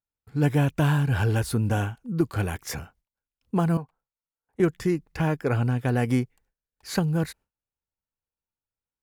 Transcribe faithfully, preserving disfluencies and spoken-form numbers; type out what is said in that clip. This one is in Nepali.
लगातार हल्ला सुन्दा दुःख लाग्छ, मानौँ यो ठिकठाक रहनका लागि सङ्घर्ष